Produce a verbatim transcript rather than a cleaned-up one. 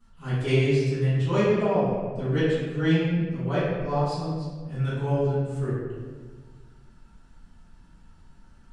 I gazed and enjoyed it all, the rich green, the white blossoms, and the golden fruit.